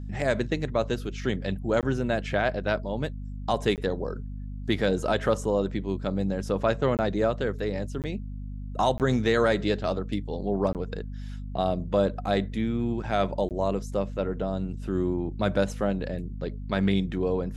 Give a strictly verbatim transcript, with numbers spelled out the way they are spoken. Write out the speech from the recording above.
hey, I've been thinking about this with stream, and whoever's in that chat at that moment, I'll take their word because I trust a lot of the people who come in there. So if I throw an idea out there, if they answer me, I'll bring their idea to other people and we'll run with it. Um, but I do have a lot of stuff that are done through my best friend and like my main duo and